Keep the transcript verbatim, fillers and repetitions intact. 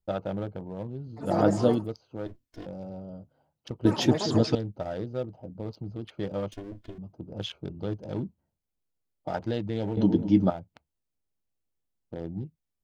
هتعملها كبراونيز هتزود بس شوية آه... شوكليت شيبس مثلا انت عايزها بتحبها بس متزودش فيها قوي عشان ممكن ما تبقاش في الدايت قوي، فهتلاقي الدنيا برضو بتجيب معاك، فاهمني؟